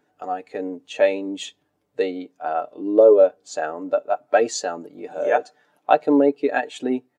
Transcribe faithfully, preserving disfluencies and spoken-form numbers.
and I can change the uh, lower sound, that, that bass sound that you heard. Yeah. I can make it actually